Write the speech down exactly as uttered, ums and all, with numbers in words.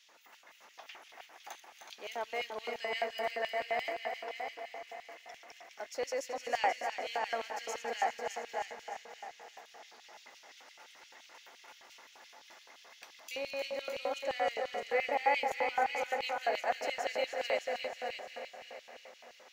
ये हमने गोल तैयार कर रखे हैं, अच्छे से इसको मिलाएं, अच्छे से मिलाएं। ये जो टोस्ट है ब्रेड है इसको अच्छे से डीप करें,